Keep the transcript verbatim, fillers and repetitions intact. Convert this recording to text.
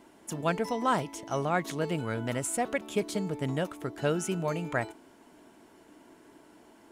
It's a wonderful light, a large living room, and a separate kitchen with a nook for cozy morning breakfast.